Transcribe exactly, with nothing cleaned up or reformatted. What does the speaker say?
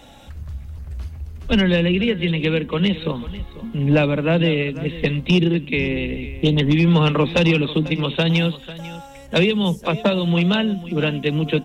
Bueno, la alegría tiene que ver con eso, la verdad de, de sentir que quienes vivimos en Rosario los últimos años habíamos pasado muy mal durante mucho